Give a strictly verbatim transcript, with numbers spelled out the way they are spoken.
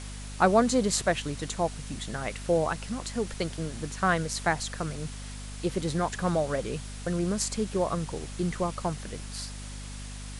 I wanted especially to talk with you tonight, for I cannot help thinking that the time is fast coming, if it has not come already, when we must take your uncle into our confidence.